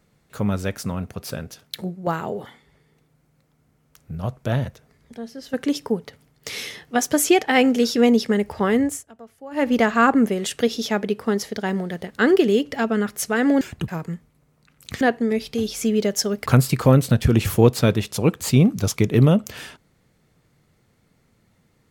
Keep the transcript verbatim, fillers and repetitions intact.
Komma neunundsechzig Prozent. Wow. Not bad. Das ist wirklich gut. Was passiert eigentlich, wenn ich meine Coins aber vorher wieder haben will? Sprich, ich habe die Coins für drei Monate angelegt, aber nach zwei Monaten haben. Monaten möchte ich sie wieder zurück. Du kannst die Coins natürlich vorzeitig zurückziehen. Das geht immer.